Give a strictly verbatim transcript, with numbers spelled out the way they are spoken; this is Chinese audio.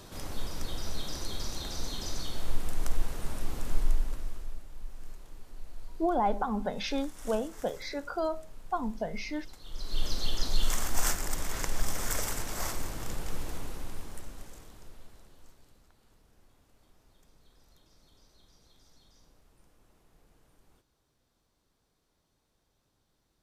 乌来棒粉虱为粉虱科棒粉虱